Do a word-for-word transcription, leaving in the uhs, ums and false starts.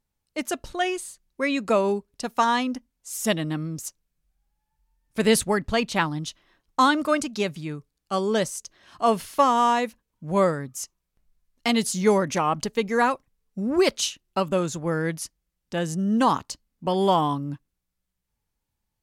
It's a place where you go to find synonyms. For this wordplay challenge, I'm going to give you a list of five words. And it's your job to figure out which of those words does not belong.